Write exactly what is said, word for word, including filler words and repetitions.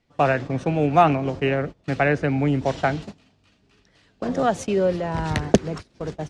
para el consumo humano, lo que me parece muy importante. ¿Cuánto ha sido la, la exportación